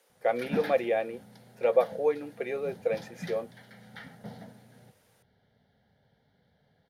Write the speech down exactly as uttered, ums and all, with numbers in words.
Camillo Mariani trabajó en un periodo de transición.